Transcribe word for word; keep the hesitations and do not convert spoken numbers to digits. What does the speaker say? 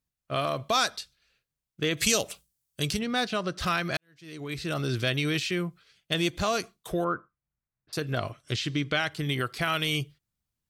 Uh, but they appealed. And can you imagine all the time and energy they wasted on this venue issue? And the appellate court said, no, it should be back in New York County.